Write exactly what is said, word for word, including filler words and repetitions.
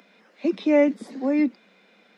Hey kids, what are you